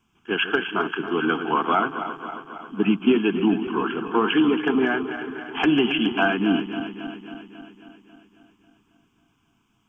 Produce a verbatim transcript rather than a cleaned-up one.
پێشکەشمان کردووە لە گۆڕان بریتێ لە دوو پرۆژە. پرۆژەی یەکەمیان حلێکی ئانی